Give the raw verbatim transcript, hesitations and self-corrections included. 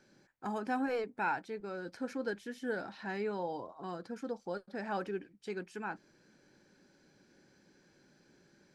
然后他会把这个特殊的芝士，还有呃特殊的火腿，还有这个这个芝麻